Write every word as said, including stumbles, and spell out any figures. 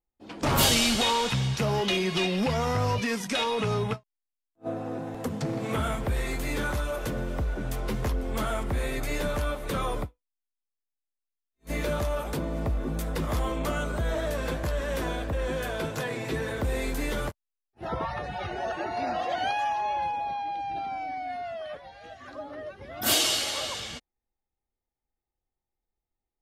Told me the world is gonna my baby love, my baby love, your baby love, on my leg, baby love.